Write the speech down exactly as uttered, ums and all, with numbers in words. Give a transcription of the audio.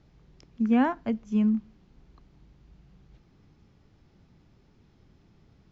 я один